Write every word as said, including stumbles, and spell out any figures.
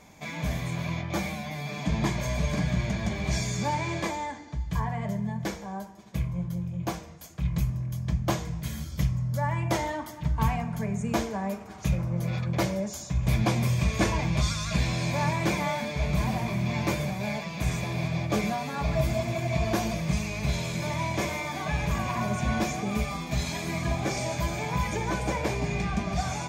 Crazy like this. Right now, I don't know what's on my way. Right now, I was a mistake. And they don't wish I could just say